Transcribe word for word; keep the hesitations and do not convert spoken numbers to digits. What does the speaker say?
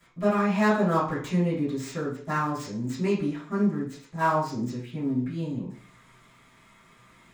But I have an opportunity to serve thousands, maybe hundreds of thousands of human beings.